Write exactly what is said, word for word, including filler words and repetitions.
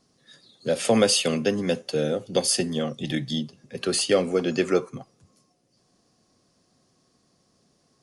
La formation d'animateurs, d'enseignants et de guides est aussi en voie de développement.